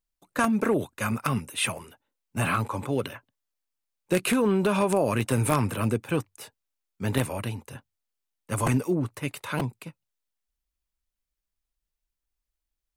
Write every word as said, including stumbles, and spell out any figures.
Och han bråkade med Andersson när han kom på det. Det kunde ha varit en vandrande prutt, men det var det inte. Det var en otäck tanke.